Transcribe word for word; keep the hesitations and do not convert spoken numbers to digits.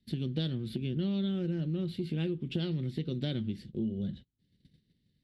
se contaron, no sé qué. No, no, no, no, sí, sí, algo escuchábamos, no sé, contaron. Dice, uh, bueno.